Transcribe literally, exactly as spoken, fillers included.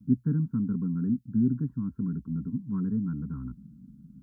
ഇത്തരം സന്ദർഭങ്ങളിൽ ദീർഘശ്വാസമെടുക്കുന്നതും വളരെ നല്ലതാണ്.